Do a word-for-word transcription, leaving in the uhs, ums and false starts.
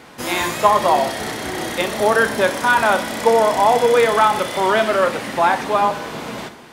and Sawzall in order to kind of score all the way around the perimeter of the splash well.